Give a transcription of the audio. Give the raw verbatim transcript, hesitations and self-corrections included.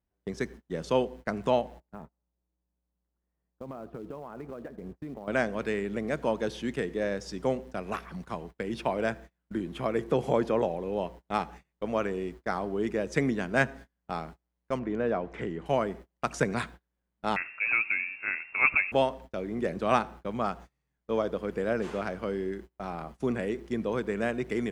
認識耶穌更多啊！咁啊，除咗話呢個一營之外咧，我哋另一個嘅暑期嘅事工就係籃球比賽咧，聯賽亦都開咗鑼咯喎啊！咁我哋教會嘅青年人咧啊，今年咧又旗開得勝啦啊！波就已經贏咗啦，咁啊都為到佢哋咧嚟到係去啊歡喜，見到佢哋咧呢幾年